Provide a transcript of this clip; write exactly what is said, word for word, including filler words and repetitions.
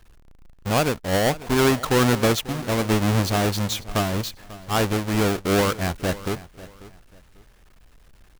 Not at all, queried Coroner Busby, elevating his eyes in surprise, either real or affected.